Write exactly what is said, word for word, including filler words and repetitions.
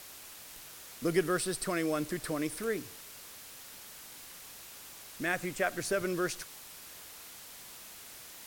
Look at verses twenty-one through twenty-three. Matthew chapter seven, verse twenty.